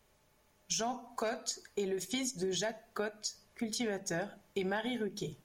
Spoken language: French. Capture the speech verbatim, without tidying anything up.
Jean Cot est le fils de Jacques Cot, cultivateur, et Marie Ruquet.